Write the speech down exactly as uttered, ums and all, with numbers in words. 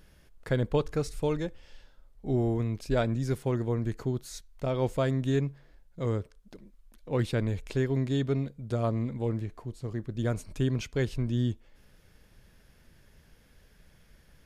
keine Podcast-Folge. Und ja, in dieser Folge wollen wir kurz darauf eingehen, äh, euch eine Erklärung geben. Dann wollen wir kurz noch über die ganzen Themen sprechen, die